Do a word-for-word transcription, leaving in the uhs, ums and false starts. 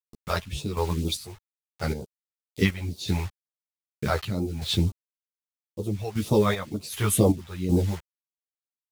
belki bir şeyler alabilirsin. Hani evin için veya kendin için. Atıyorum hobi falan yapmak istiyorsan burada yeni hobi